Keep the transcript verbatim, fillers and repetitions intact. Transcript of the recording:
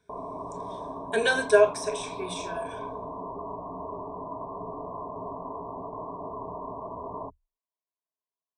Another dark sexual show.